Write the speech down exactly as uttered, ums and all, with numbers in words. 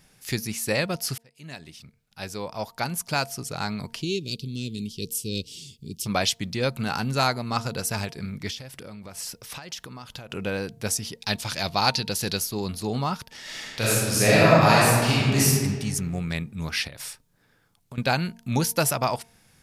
für sich selber zu verinnerlichen. Also auch ganz klar zu sagen, okay, warte mal, wenn ich jetzt äh, zum Beispiel Dirk eine Ansage mache, dass er halt im Geschäft irgendwas falsch gemacht hat oder dass ich einfach erwarte, dass er das so und so macht, dass du selber weißt, okay, du bist in diesem Moment nur Chef. Und dann muss das aber auch